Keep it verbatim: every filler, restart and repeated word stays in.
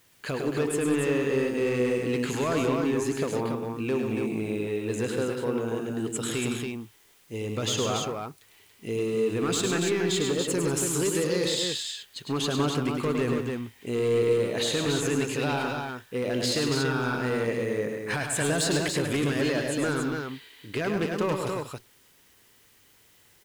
קראו בעצם לקבוע יום זיכרון לאומי לזכר כל הנרצחים בשואה. ומה שמעניין שבעצם השריד האש, שכמו שאמרת מקודם, השם הזה נקרא על שם ההצלה של הכתבים האלה עצמם, גם בתוך